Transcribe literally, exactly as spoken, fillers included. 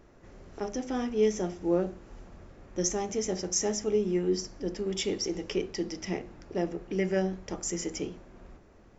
after five years of work the scientists have successfully used the two chips in the kit to detect liver toxicity